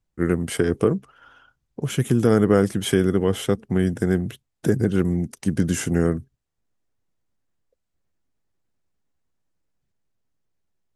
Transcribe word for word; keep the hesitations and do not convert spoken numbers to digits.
bir şey yaparım. O şekilde hani belki bir şeyleri başlatmayı denem denerim gibi düşünüyorum.